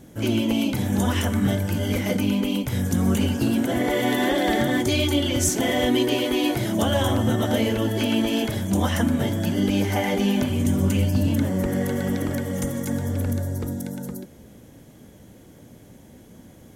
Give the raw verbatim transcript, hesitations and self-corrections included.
ديني محمد اللي هديني نور الإيمان دين الإسلام ديني ولا أرض غير ديني محمد اللي هديني نور الإيمان.